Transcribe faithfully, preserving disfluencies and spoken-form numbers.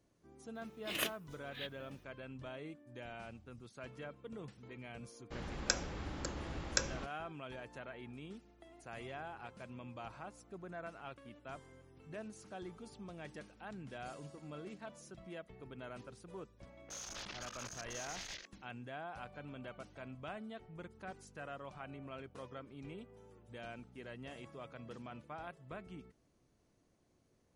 senantiasa berada dalam keadaan baik dan tentu saja penuh dengan sukacita. Saudara, melalui acara ini, saya akan membahas kebenaran Alkitab dan sekaligus mengajak Anda untuk melihat setiap kebenaran tersebut. Harapan saya, Anda akan mendapatkan banyak berkat secara rohani melalui program ini dan kiranya itu akan bermanfaat bagi